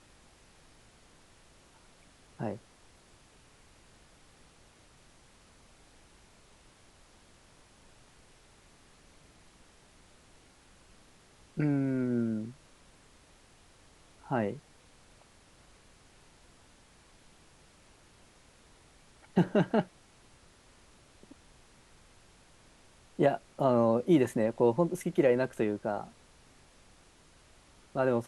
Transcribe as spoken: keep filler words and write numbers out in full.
はい。うーん。はい。いや、あの、いいですね。こう、本当好き嫌いなくというか、まあでも